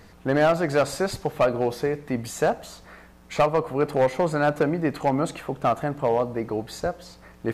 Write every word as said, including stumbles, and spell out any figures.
Les meilleurs exercices pour faire grossir tes biceps. Charles va couvrir trois choses. L'anatomie des trois muscles qu'il faut que tu entraînes pour avoir des gros biceps. Les